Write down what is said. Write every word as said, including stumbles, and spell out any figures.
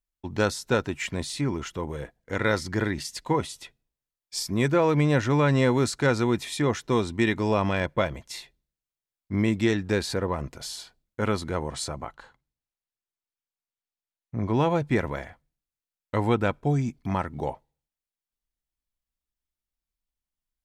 достаточно силы, чтобы разгрызть кость, снедало меня желание высказывать все, что сберегла моя память. Мигель де Сервантес. Разговор собак. Глава первая. Водопой Марго.